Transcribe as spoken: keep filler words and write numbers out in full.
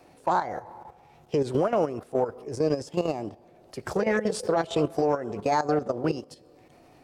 fire. His winnowing fork is in his hand to clear his threshing floor and to gather the wheat.